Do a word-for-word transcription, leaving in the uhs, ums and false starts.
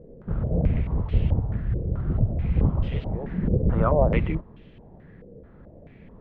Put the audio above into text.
They are, they do.